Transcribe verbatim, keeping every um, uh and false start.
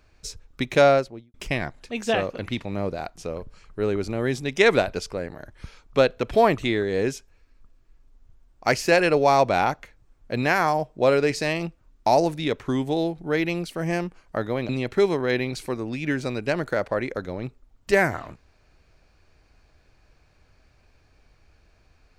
because, well, you can't. Exactly. So, and people know that. So really was no reason to give that disclaimer. But the point here is, I said it a while back, and now what are they saying? All of the approval ratings for him are going, and the approval ratings for the leaders on the Democrat Party are going down.